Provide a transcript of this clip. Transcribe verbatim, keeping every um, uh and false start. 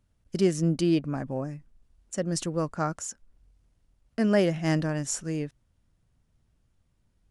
"It is indeed, my boy," said Mister Wilcox, and laid a hand on his sleeve.